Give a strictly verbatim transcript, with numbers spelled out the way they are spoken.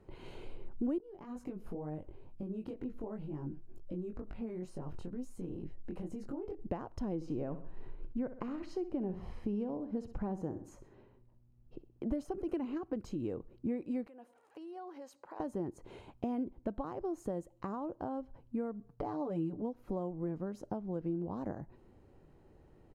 When you ask Him for it and you get before Him and you prepare yourself to receive, because He's going to baptize you, you're actually going to feel His presence. There's something going to happen to you. You're, you're going to feel His presence. And the Bible says, out of your belly will flow rivers of living water.